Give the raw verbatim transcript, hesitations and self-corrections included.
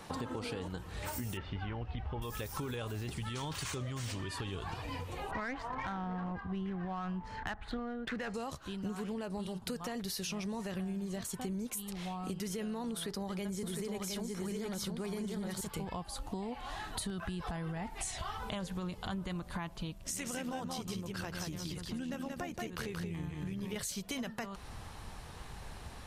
très prochaine. Une décision qui provoque la colère des étudiantes comme Yeonju et Soyeon. First, uh, we want absolute... Tout d'abord, nous voulons l'abandon total de ce changement vers une université mixte. Et deuxièmement, nous souhaitons organiser des élections pour élire notre doyenne d'université. C'est vraiment antidémocratique. Nous n'avons pas été prévenus. L'université n'a pas...